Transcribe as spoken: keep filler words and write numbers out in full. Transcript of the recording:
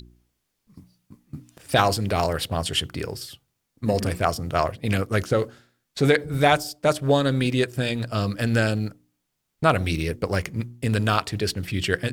thousand dollar sponsorship deals, multi-thousand dollars, you know, like, so, so there, that's, that's one immediate thing. Um, and then not immediate, but like in the not too distant future. And